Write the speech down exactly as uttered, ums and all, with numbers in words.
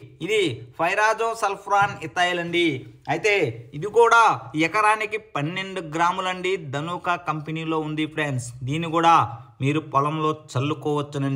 ఇది ఫైరాజోసల్ఫ్రాన్ ఇథైల్ అండి. అయితే ఇది కూడా ఎకరానికి పన్నెండు గ్రాములండి. ధనుకా కంపెనీలో ఉంది ఫ్రెండ్స్. దీన్ని కూడా మీరు పొలంలో చల్లుకోవచ్చునండి.